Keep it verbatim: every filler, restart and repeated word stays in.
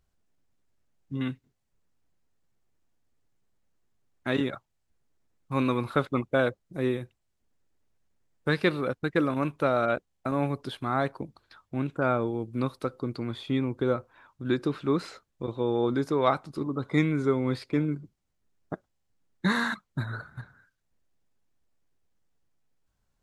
مم. ايوه، كنا بنخاف بنخاف، ايوه. فاكر فاكر لما انت، انا ما كنتش معاكم، وانت وابن اختك كنتوا ماشيين وكده، ولقيتوا فلوس، ولقيتوا وقعدتوا تقولوا ده كنز ومش كنز.